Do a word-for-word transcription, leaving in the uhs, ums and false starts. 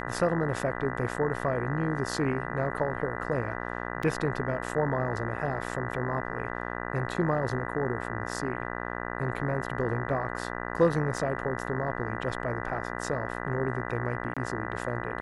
The settlement effected, they fortified anew the city, now called Heraclea, distant about four miles and a half from Thermopylae, and two miles and a quarter from the sea, and commenced building docks, closing the side towards Thermopylae just by the pass itself, in order that they might be easily defended.